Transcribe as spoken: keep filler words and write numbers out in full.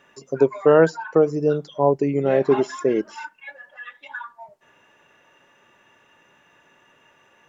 the first President of the United States.